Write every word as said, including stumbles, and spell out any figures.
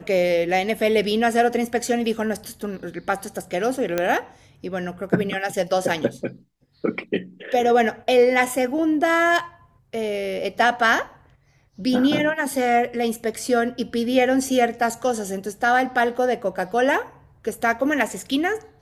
que la N F L vino a hacer otra inspección y dijo, no, esto es un, el pasto está asqueroso, ¿verdad? Y bueno, creo que vinieron hace dos años. Okay. Pero bueno, en la segunda eh, etapa vinieron Ajá. a hacer la inspección y pidieron ciertas cosas. Entonces estaba el palco de Coca-Cola, que está como en las esquinas,